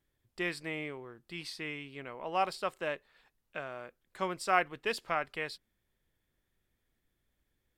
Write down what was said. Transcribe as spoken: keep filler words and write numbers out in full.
Disney or D C, you know, a lot of stuff that uh, coincide with this podcast.